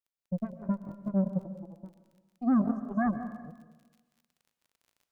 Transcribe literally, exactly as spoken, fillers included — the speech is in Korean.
지금 우리 집은